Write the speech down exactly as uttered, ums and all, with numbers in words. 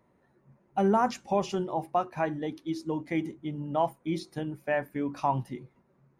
A large portion of Buckeye Lake is located in northeastern Fairfield County.